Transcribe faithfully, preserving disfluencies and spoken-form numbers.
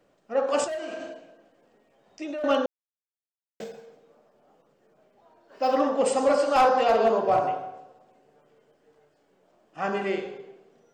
र कसरी तिनीमा तदनुरूपको संरचनाहरू तयार गर्नुपर्ने हामीले